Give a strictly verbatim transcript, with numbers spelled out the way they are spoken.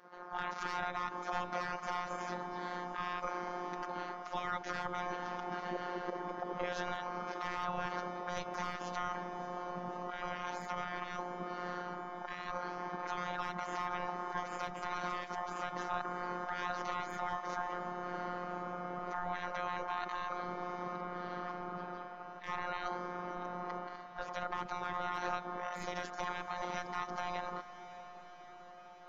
For a camera, using it now with big custom. When we asked the radio, and coming like a seven from six and a half from six foot, rise to a storm front. For what I'm doing, but um, I don't know. Let's get about the money on the hook. He just came up and he hit that thing and